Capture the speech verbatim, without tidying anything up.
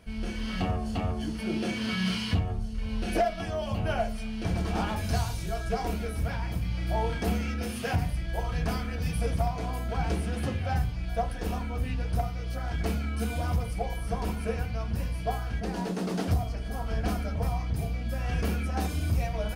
You too. Tell me all nuts. I'm not your dog's back. On weed and stacks. forty-nine releases all on wax. It's a fact. Don't you love for me to cut the track? Two hours, four songs in the mix.